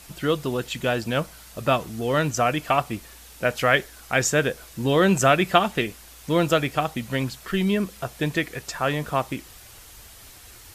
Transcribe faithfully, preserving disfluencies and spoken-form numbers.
I'm thrilled to let you guys know about Lorenzotti Coffee. That's right, I said it, Lorenzotti Coffee. Lorenzotti Coffee brings premium, authentic Italian coffee